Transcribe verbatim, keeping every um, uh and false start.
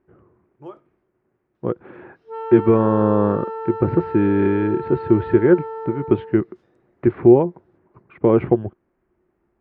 Ouais. Ouais. Et ben, et ben ça c'est ça c'est aussi réel, t'as vu, parce que des fois, je parle, je prends mon